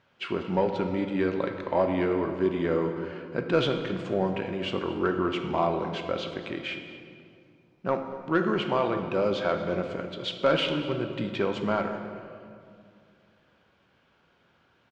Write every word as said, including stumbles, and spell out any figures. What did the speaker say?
with multimedia like audio or video that doesn't conform to any sort of rigorous modeling specification. Now, rigorous modeling does have benefits, especially when the details matter.